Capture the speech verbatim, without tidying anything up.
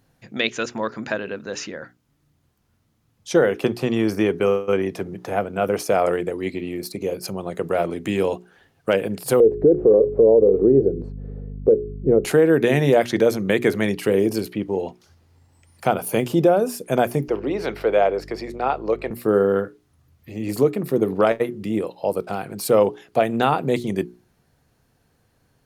makes us more competitive this year. Sure, it continues the ability to to have another salary that we could use to get someone like a Bradley Beal, right? And so it's good for for all those reasons. But you know, Trader Danny actually doesn't make as many trades as people kind of think he does, and I think the reason for that is because he's not looking for he's looking for the right deal all the time. And so by not making the